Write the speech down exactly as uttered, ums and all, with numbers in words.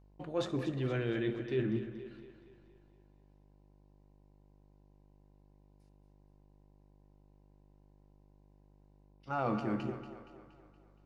Pourquoi Scofield il va le- l'écouter lui? Ah, ok, ok.